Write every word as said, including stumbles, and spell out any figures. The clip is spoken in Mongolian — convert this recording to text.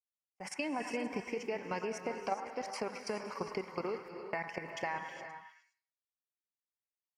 Засгийн газрын тэтгэлгээр магистр, докторт суралцооны хөтөлбөрүүд зарлагдлаа.